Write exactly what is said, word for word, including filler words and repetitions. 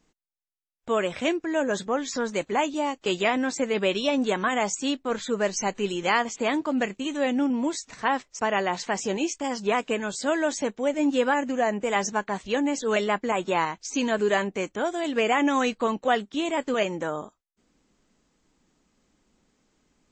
Por ejemplo, los bolsos de playa, que ya no se deberían llamar así por su versatilidad, se han convertido en un must-have para las fashionistas, ya que no solo se pueden llevar durante las vacaciones o en la playa, sino durante todo el verano y con cualquier atuendo.